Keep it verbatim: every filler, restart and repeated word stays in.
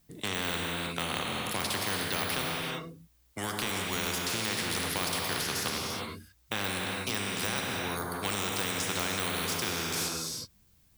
in uh, foster care and adoption, working with teenagers in the foster care system. And in that work, one of the things that I noticed is